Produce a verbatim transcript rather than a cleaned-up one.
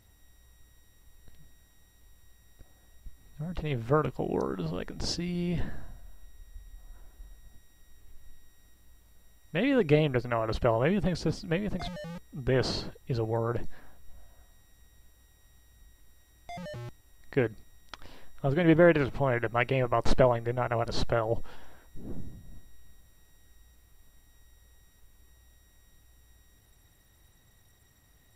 There aren't any vertical words I can see. Maybe the game doesn't know how to spell. Maybe it thinks this. Maybe it thinks this is a word. Good. I was going to be very disappointed if my game about spelling did not know how to spell.